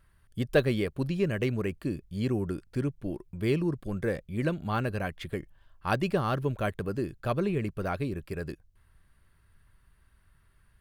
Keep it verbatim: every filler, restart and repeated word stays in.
இத்தகைய புதிய நடைமுறைக்கு ஈரோடு, திருப்பூர், வேலூர் போன்ற இளம் மாநகராட்சிகள் அதிக ஆர்வம் காட்டுவது கவலையளிப்பதாக இருக்கிறது.